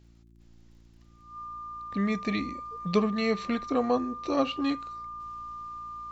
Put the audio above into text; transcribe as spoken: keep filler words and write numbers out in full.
дмитрий дурнев электромонтажник